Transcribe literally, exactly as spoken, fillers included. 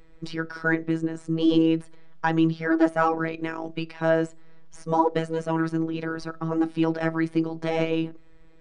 to your current business needs. I mean, hear this out right now, because small business owners and leaders are on the field every single day.